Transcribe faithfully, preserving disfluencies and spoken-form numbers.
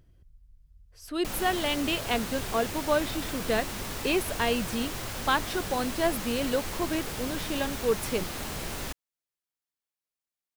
সুইৎজারল্যাণ্ডে একজন অল্পবয়সী shooter SIG পাঁচশো পঞ্চাশ দিয়ে লক্ষ্যভেদ অনুশীলন করছেন।